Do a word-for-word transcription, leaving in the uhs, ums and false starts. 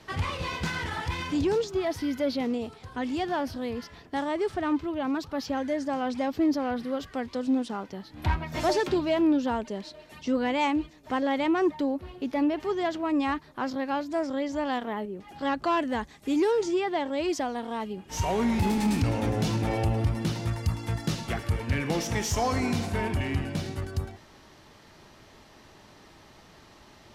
Dilluns, dia sis de gener, el dia dels Reis, la ràdio farà un programa especial des de les deu fins a les dues per tots nosaltres. Passa-t'ho bé amb nosaltres. Jugarem, parlarem amb tu i també podràs guanyar els regals dels Reis de la ràdio. Recorda, dilluns, dia de Reis a la ràdio. Soy un gnomo y aquí en el bosque soy feliz.